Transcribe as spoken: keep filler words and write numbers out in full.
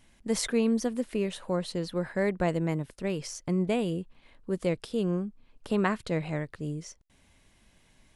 The screams of the fierce horses were heard by the men of Thrace, and they, with their king, came after Heracles.